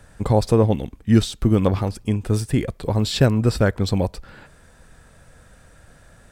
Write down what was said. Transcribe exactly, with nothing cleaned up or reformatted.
De castade honom just på grund av hans intensitet, och han kändes verkligen som att